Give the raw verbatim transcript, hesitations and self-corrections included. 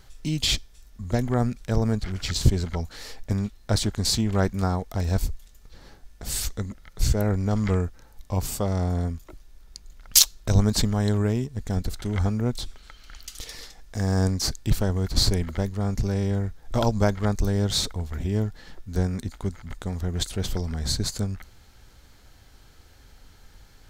each background element which is visible. And as you can see right now, I have a, f a fair number of uh, elements in my array, a count of two hundred. And if I were to say background layer, all background layers over here, then it could become very stressful on my system.